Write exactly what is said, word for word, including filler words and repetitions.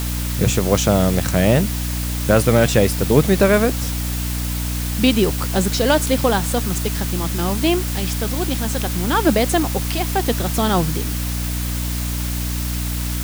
יושב ראש המכהן, ואז זאת אומרת שההסתדרות מתערבת? בדיוק. אז כשלא הצליחו לאסוף מספיק חתימות מהעובדים, ההסתדרות נכנסת לתמונה ובעצם עוקפת את רצון העובדים.